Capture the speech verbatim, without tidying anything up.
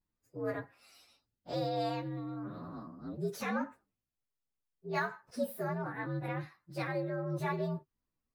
Sicuro. Ehm, diciamo, gli occhi sono ambra, giallo un giallo in